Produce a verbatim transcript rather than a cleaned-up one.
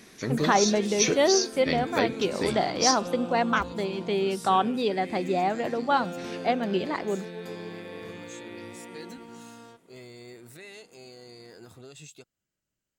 Thầy mình được chứ, chứ nếu mà kiểu để học sinh que mặt thì thì còn gì là thầy giáo nữa, đúng không? Em mà nghĩ lại buồn.